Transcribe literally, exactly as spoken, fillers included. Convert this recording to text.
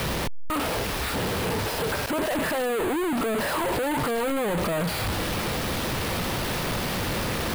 Кто такая Ольга Ока-Ока?